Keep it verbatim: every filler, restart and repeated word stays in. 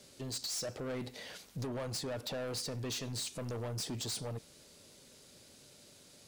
to separate the ones who have terrorist ambitions from the ones who just want to